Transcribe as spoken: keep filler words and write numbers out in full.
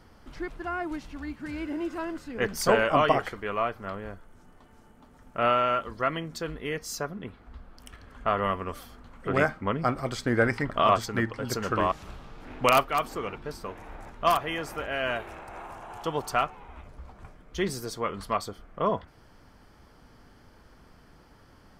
A trip that I wish to recreate anytime soon. It's uh, oh, oh you should be alive now, yeah. Uh, Remington eight seventy. I don't have enough Where? money. I, I just need anything. Oh, I just it's, need in the, it's in the bar. Well, I've, I've still got a pistol. Oh, here's the uh, double tap. Jesus, this weapon's massive. Oh.